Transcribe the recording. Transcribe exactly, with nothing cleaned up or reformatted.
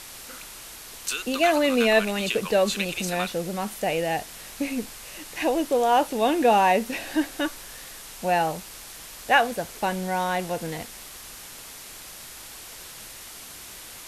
You're going to win me over when you put dogs in your commercials, I must say that. That was the last one, guys. Well, that was a fun ride, wasn't it?